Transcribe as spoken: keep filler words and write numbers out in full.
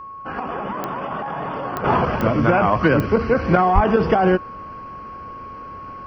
That fits. No, I just got here.